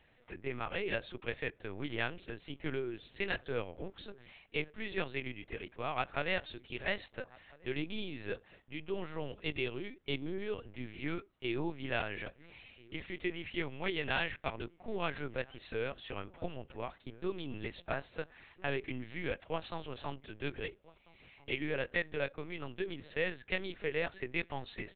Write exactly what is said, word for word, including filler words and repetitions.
démarrer, la sous-préfète Williams, ainsi que le sénateur Roux et plusieurs élus du territoire à travers ce qui reste de l'église, du donjon et des rues et murs du vieux et haut village. Il fut édifié au Moyen-Âge par de courageux bâtisseurs sur un promontoire qui domine l'espace avec une vue à trois cent soixante degrés. Élu à la tête de la commune en deux mille seize, Camille Feller s'est dépensé